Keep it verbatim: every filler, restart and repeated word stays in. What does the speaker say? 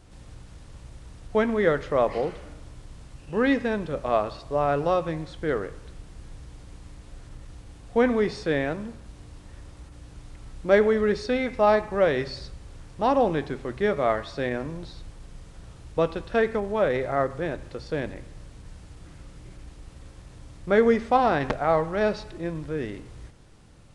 When we are troubled, breathe into us thy loving Spirit. When we sin, may we receive thy grace not only to forgive our sins, but to take away our bent to sinning. May we find our rest in thee,